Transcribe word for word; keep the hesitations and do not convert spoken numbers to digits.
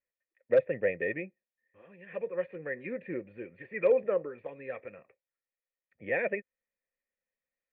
Wrestling Brain, baby. Oh, yeah. How about the Wrestling Brain YouTube zooms? You see those numbers on the up and up? Yeah, I think